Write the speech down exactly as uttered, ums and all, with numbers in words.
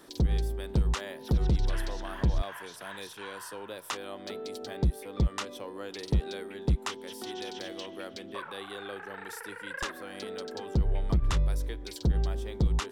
Crib spend the racks, thirty bucks for my whole outfit. Sign that shit, I sold that fit. I'll make these panties feelin' rich already. Hit like really quick. I see that bag, I'll grab and dip that yellow drum with sticky tips. I ain't a poser, want my clip. I skip the script, my chain go drip.